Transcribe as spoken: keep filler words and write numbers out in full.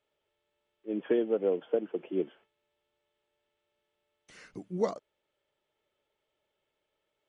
in favour of Salva Kiir. Well,